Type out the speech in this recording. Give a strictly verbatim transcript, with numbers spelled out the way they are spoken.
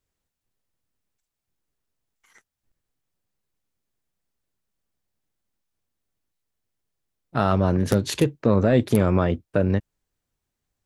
ああ、まあね、そのチケットの代金はまあ一旦ね。